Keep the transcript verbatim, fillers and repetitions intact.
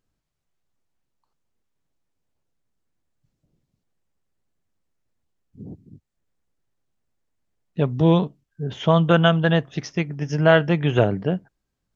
Ya bu e, son dönemde Netflix'teki diziler de güzeldi.